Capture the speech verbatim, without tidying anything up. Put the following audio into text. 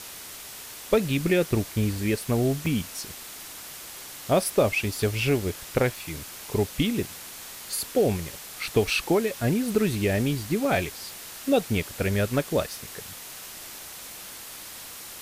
погибли от рук неизвестного убийцы. Оставшийся в живых Трофим Крупилин вспомнил, что в школе они с друзьями издевались над некоторыми одноклассниками.